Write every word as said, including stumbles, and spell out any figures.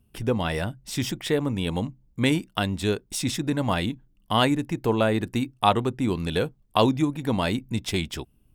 ഖിതമായ ശിശുക്ഷേമ നിയമം മെയ് അഞ്ച് ശിശുദിനമായി ആയിരത്തി തൊള്ളായിരത്തി അറുപത്തിയൊന്നില് ഔദ്യോഗികമായി നിശ്ചയിച്ചു.